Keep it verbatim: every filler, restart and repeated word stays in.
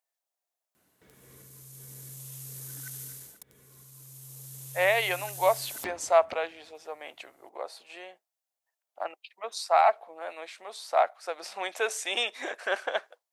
É, e eu não gosto de pensar pra agir socialmente. Eu, eu gosto de... Ah, não enche meu saco, né? Não enche meu saco, sabe? Eu sou muito assim.